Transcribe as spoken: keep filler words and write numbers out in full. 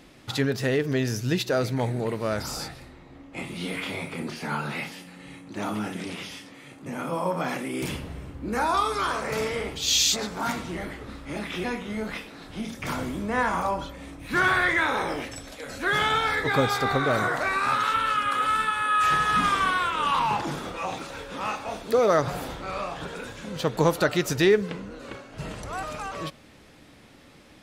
Ich dir nicht helfen, wenn ich das Licht ausmachen oder was? And you can't control it. Nobody, nobody, nobody can find you. He'll kill you. He's coming now. Trigger! Trigger! Oh Gott, da kommt einer. Ich hab gehofft, da geht zu dem.